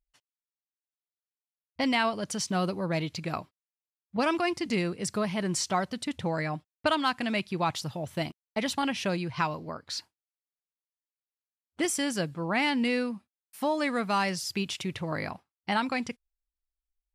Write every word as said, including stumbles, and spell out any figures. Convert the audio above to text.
And now it lets us know that we're ready to go. What I'm going to do is go ahead and start the tutorial, but I'm not going to make you watch the whole thing. I just want to show you how it works. This is a brand new, fully revised speech tutorial, and I'm going to